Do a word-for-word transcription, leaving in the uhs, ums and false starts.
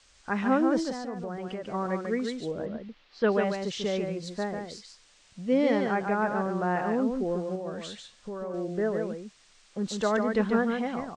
I hung the saddle blanket on a greasewood so as to shade his face. Then I got on my own poor horse, poor old Billy, and started to hunt hell.